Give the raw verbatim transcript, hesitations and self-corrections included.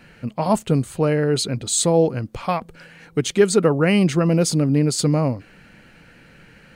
and often flares into soul and pop, which gives it a range reminiscent of Nina Simone.